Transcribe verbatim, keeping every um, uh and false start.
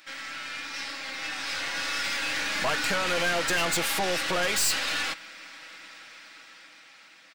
Mike Kerner now down to fourth place.